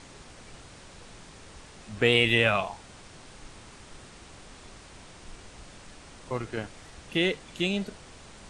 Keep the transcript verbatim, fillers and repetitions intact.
Pero... ¿Por qué? ¿Qué? ¿Quién intro-